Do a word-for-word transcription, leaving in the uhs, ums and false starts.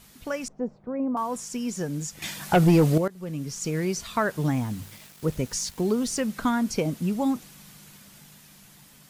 place to stream all seasons of the award-winning series Heartland with exclusive content you won't